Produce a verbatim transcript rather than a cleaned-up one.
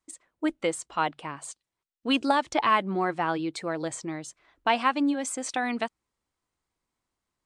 with this podcast. We'd love to add more value to our listeners by having you assist our investors.